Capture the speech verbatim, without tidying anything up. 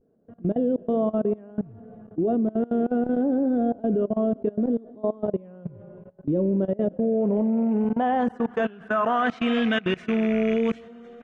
ما القارعة وما أدراك ما القارعة يوم يكون الناس كالفراش المبثوث